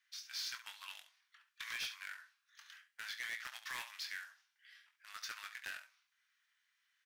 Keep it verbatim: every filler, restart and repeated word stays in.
this simple little emission there. There's going to be a couple problems here, and let's have a look at that.